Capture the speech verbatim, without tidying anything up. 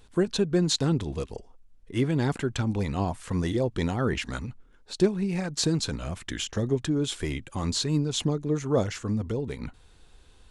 Fritz had been stunned a little. Even after tumbling off from the yelping Irishman, still he had sense enough to struggle to his feet on seeing the smugglers rush from the building.